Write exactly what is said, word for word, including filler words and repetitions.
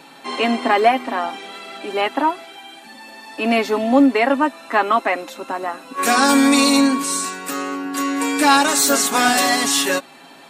Entre lletra i lletra hi neix un munt d'herba que no penso tallar. Camins que ara s'esvaeixen.